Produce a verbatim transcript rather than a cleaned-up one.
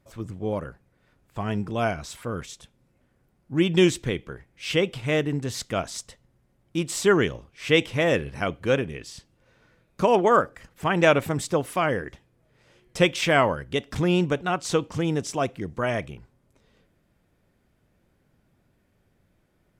with water. Find glass first. Read newspaper. Shake head in disgust. Eat cereal. Shake head at how good it is. Call work. Find out if I'm still fired. Take shower. Get clean, but not so clean it's like you're bragging.